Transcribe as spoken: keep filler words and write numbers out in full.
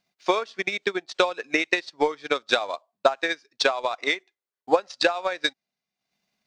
First, we need to install latest version of Java, that is Java eight. Once Java is in